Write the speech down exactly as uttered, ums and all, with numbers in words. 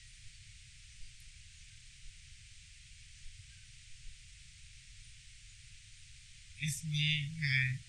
इसमें है